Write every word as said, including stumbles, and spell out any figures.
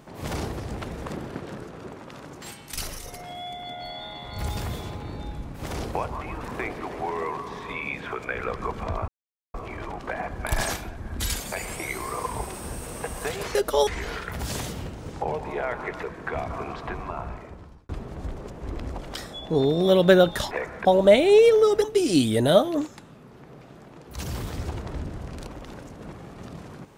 What do you think the world sees when they look upon you, Batman? A hero, a savior, or the architect of Gotham's demise? A little bit of column A, a little bit B, you know?